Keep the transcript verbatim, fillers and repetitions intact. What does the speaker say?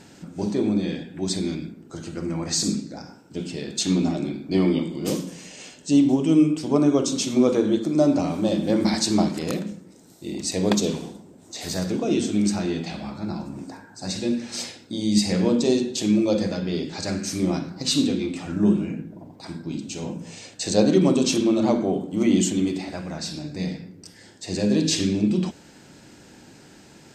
뭐 때문에 모세는 그렇게 명령을 했습니까? 이렇게 질문하는 내용이었고요. 이제 이 모든 두 번에 걸친 질문과 대답이 끝난 다음에 맨 마지막에 이 세 번째로 제자들과 예수님 사이의 대화가 나옵니다. 사실은 이 세 번째 질문과 대답이 가장 중요한 핵심적인 결론을 담고 있죠. 제자들이 먼저 질문을 하고 이후에 예수님이 대답을 하시는데 제자들의 질문도